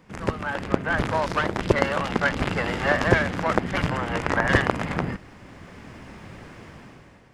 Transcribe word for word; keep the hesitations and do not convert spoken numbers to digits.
I call Frankie Cahill and Frankie Kinney. They're important people in this matter.